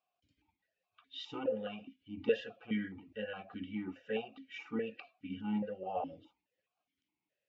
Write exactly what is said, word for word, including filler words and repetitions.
Suddenly he disappeared, and I could hear faint shriek behind the walls.